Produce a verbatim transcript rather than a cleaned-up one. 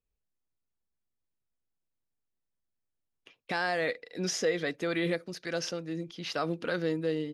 Cara, eu não sei, velho. Teorias da conspiração dizem que estavam prevendo aí